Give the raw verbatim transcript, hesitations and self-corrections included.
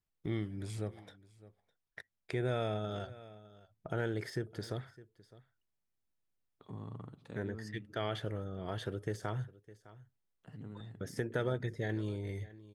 امم بالظبط كده. انا اللي كسبت صح؟ اه انا تقريبا. كسبت عشرة عشرة تسعة. احنا من بس انت بقى كانت يعني